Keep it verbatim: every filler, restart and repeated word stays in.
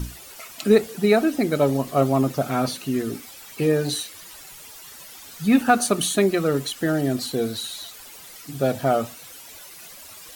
The the other thing that I, wa- I wanted to ask you is, you've had some singular experiences that have